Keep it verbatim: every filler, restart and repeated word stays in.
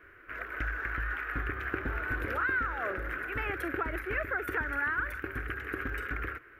Wow! You made it through quite a few first time around.